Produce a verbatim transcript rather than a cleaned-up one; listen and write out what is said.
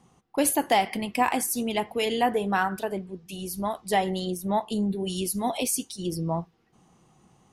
Questa tecnica è simile a quella dei mantra del buddismo, jainismo, induismo e sikhismo.